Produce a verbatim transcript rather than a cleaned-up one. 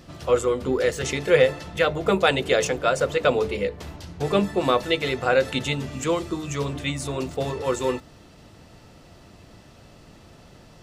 और zone two ऐसे क्षेत्र है जहां भूकंप आने की आशंका सबसे कम होती है। भूकंप को मापने के लिए भारत की जिन zone two, zone three, zone four और जोन